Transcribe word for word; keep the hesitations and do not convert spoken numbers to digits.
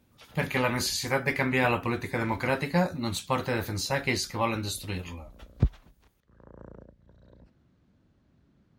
Perquè la necessitat de canviar la política democràtica no ens porta a defensar aquells que volen destruir-la.